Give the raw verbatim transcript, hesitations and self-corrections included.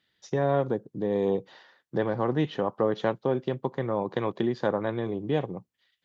de, de, de, mejor dicho, aprovechar todo el tiempo que no, que no utilizaron en el invierno.